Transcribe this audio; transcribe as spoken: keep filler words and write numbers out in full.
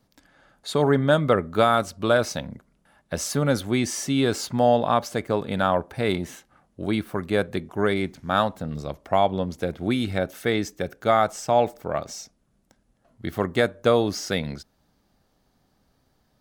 So remember God's blessing. As soon as we see a small obstacle in our path, we forget the great mountains of problems that we had faced that God solved for us. We forget those things.